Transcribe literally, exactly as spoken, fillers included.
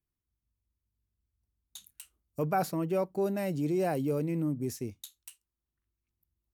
ọbásanjọ́ kó nàìjíríà yọ nínú gbèsè.